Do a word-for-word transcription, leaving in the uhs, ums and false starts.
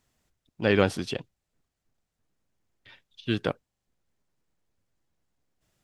那一段时间。是的。